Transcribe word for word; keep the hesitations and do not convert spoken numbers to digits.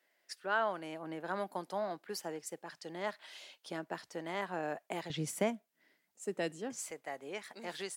Exploit, on est, on est vraiment content en plus avec ces partenaires, qui est un partenaire euh, R J C. C'est-à-dire C'est-à-dire, R J C,